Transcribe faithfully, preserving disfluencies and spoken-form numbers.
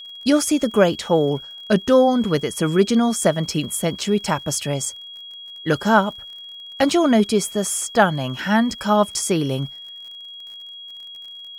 You'll see the Great Hall, adorned with its original seventeenth century tapestries. Look up, and you'll notice the stunning hand-carved ceiling.